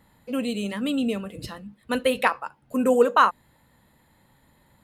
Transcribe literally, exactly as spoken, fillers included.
ดูดีๆนะไม่มีเมลมาถึงฉันมันตีกลับอะคุณดูหรือเปล่า